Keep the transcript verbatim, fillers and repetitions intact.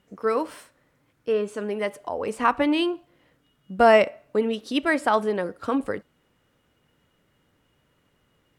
growth is something that's always happening. But when we keep ourselves in our comfort,